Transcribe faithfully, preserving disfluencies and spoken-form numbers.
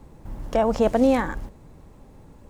แกโอเคปะเนี่ย